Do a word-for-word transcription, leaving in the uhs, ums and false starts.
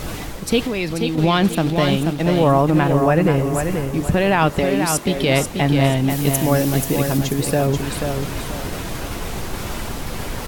The takeaway is when you want something in the world, no matter what it is, you put it out there, you speak it, and then it's more than likely to come true. So